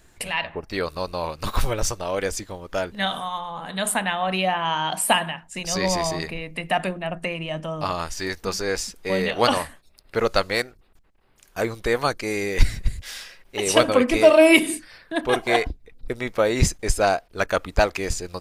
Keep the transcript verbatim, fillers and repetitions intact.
Claro. Curtidos, no, no, no como la zanahoria así como tal. No, no zanahoria sana, sino Sí, sí, como sí. que te tape una arteria todo. Ah, sí, entonces, eh, Bueno, bueno, pero también hay un tema que, eh, ya, bueno, es ¿por qué te que, reís? porque en mi país está la capital, que es en